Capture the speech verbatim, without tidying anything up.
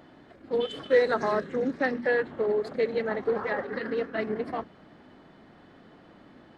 course पे Lahore zoom centre, तो उसके लिए मैंने कोई तैयारी करनी है अपना यूनिफॉर्म